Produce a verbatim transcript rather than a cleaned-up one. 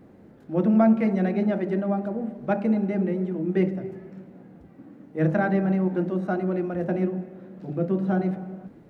mootummaan keenya nageenyaaf ejjennoo waan qabuuf bakki hin deemne hin jiru hin beektan. Eertiraa deemanii hooggantoota isaanii waliin mari'ataniiru. Hooggantoota isaaniif